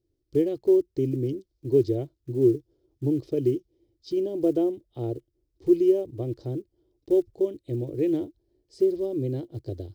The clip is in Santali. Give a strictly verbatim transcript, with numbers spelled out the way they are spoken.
ᱯᱮᱲᱟ ᱠᱚ ᱛᱤᱞᱢᱤᱧ, ᱜᱚᱡᱟ, ᱜᱩᱲ, ᱢᱩᱝᱯᱷᱚᱞᱤ, ᱪᱤᱱᱟ ᱵᱟᱫᱟᱢ ᱟᱨ ᱯᱷᱩᱞᱤᱭᱟ ᱵᱟᱝᱠᱷᱟᱱ ᱯᱚᱯᱠᱚᱨᱱ ᱮᱢᱚᱜ ᱨᱮᱱᱟᱜ ᱥᱮᱨᱣᱟ ᱢᱮᱱᱟᱜ ᱟᱠᱟᱫᱟ ᱾